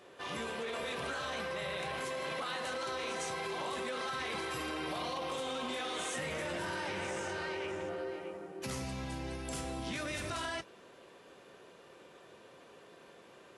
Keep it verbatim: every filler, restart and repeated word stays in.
You will be blinded by the light of your life. Open your sacred eyes. You will find